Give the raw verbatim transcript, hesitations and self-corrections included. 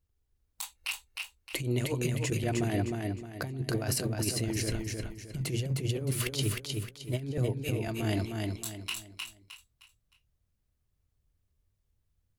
Twineho ebicu by'amaani kandi nitubaasa kugwisa enjura. Nitwija kugira obufuki n'embeho eby'amaani.